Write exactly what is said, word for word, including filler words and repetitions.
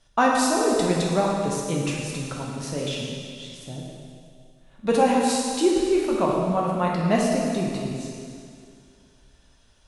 "I'm sorry to interrupt this interesting conversation," she said, "but I have stupidly forgotten one of my domestic duties."